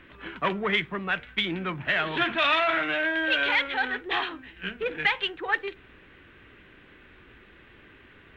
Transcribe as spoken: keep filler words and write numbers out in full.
Away from that fiend of hell. He can't hurt us now. He's backing towards his...